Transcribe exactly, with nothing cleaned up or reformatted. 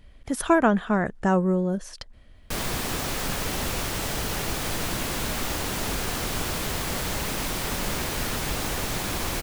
'Tis heart on heart thou rulest.